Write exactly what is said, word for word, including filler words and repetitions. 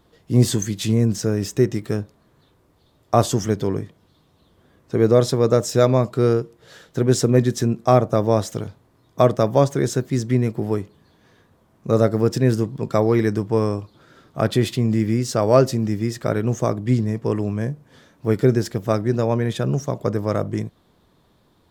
insuficiență estetică a sufletului. Trebuie doar să vă dați seama că trebuie să mergeți în arta voastră. Arta voastră e să fiți bine cu voi. Dar dacă vă țineți după, ca oile după acești indivizi sau alți indivizi care nu fac bine pe lume, voi credeți că fac bine, dar oamenii ăștia nu fac cu adevărat bine.